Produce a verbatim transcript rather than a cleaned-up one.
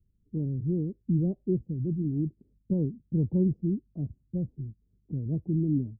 la regió i va ésser detingut pel procònsol Aspasia, que el va condemnar.